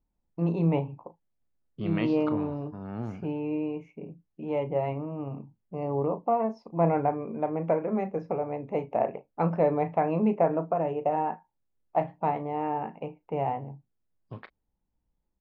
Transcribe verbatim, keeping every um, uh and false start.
y México. Y Y México. en, Mm. sí, sí, y allá en, en Europa, es- bueno, lam- lamentablemente solamente a Italia, aunque me están invitando para ir a, a España este año. Ok.